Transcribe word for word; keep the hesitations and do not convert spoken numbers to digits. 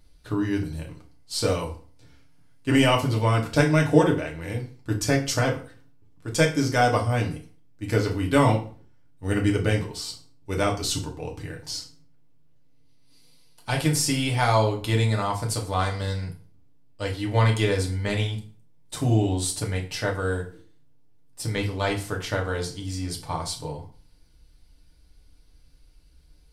career than him. So give me offensive line. Protect my quarterback, man. Protect Trevor. Protect this guy behind me. Because if we don't, we're going to be the Bengals without the Super Bowl appearance. I can see how getting an offensive lineman, like you want to get as many tools to make Trevor, to make life for Trevor as easy as possible.